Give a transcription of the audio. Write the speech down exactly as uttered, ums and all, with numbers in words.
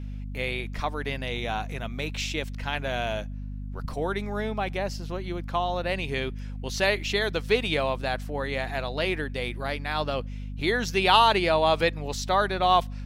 a covered in a uh, in a makeshift kind of recording room, I guess is what you would call it. Anywho, we'll say, share the video of that for you at a later date. Right now, though, here's the audio of it, and we'll start it off